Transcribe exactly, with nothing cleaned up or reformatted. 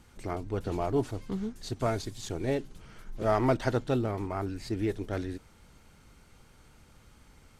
بوابة معروفة، سي با انستيتيسيونيل. عملت حتى طلة مع السيفيات نتاع